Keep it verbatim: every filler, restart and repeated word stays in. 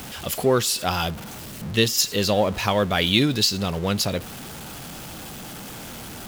Of course, uh, this is all empowered by you. This is not a one-sided